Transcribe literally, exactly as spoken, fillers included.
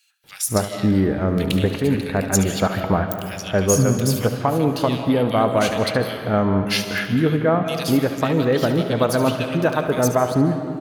was die, ähm, Bequemlichkeit angeht, sage ich mal. Also, das das Fangen von Tieren war bei Oshett, ähm, schwieriger. Ne, das Fangen selber nicht, aber wenn man zu viele hatte, dann war's müh